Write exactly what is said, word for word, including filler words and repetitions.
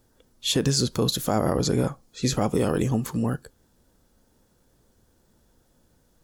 Shit, this was posted five hours ago. She's probably already home from work.